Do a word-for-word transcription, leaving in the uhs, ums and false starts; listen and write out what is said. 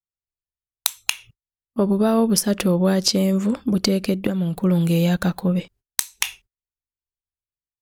Obubaawo busatu obwa kyenvu buteekeddwa mu nkulungo eya Kakobe.